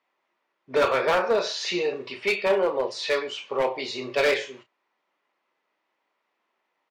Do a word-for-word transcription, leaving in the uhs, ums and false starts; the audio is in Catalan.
De vegades s'identifiquen amb els seus propis interessos.